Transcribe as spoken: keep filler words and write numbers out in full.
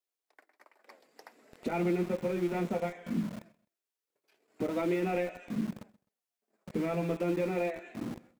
चार महिन्यानंतर परत विधानसभा आहे, परत आम्ही येणार आहे, तुम्हाला मतदान देणार आहे.